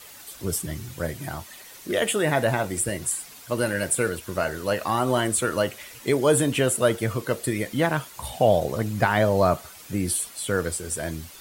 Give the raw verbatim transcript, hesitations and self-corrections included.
listening right now, we actually had to have these things called internet service providers, like online service. Like it wasn't just like you hook up to the, you had to call, like dial up these services and